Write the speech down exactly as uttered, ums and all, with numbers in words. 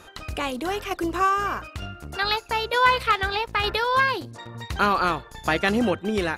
ไก่ด้วยค่ะคุณพ่อน้องเล็กไปด้วยค่ะน้องเล็กไปด้วยอ้าวอ้าวไปกันให้หมดนี่ละ